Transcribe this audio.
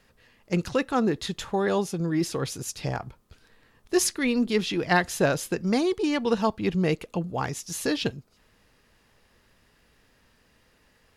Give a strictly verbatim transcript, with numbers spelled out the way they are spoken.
and click on the Tutorials and Resources tab. This screen gives you access that may be able to help you to make a wise decision.